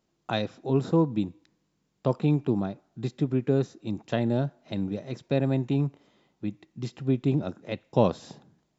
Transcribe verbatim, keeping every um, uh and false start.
I have also been talking to my distributors in China and we are experimenting with distributing a at cost